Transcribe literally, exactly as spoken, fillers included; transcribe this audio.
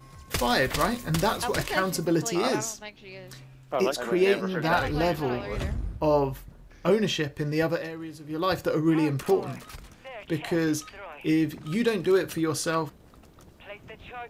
fired, right? And that's what accountability is. It's creating that level of ownership in the other areas of your life that are really important. Because if you don't do it for yourself,